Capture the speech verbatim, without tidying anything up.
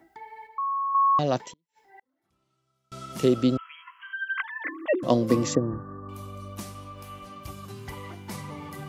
Latif, Tay Bin, Ong Beng Seng.